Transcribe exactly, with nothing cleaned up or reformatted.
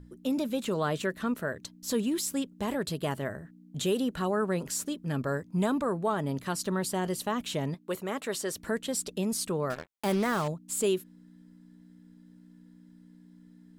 Individualize your comfort so you sleep better together. J D Power ranks Sleep Number number one in customer satisfaction with mattresses purchased in-store. And now, save